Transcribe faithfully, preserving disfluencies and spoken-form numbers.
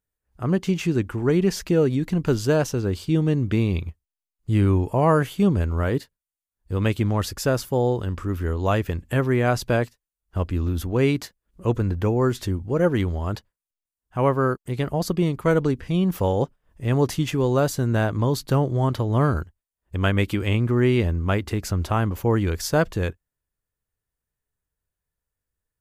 I'm going to teach you the greatest skill you can possess as a human being. You are human, right? It'll make you more successful, improve your life in every aspect, help you lose weight, open the doors to whatever you want. However, it can also be incredibly painful and will teach you a lesson that most don't want to learn. It might make you angry and might take some time before you accept it.